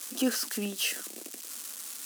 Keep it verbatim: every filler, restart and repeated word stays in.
Тих сквич.